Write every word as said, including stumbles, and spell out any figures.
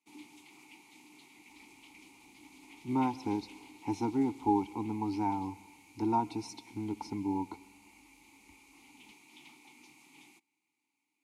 Mertert has every report on the Moselle, the largest in Luxembourg.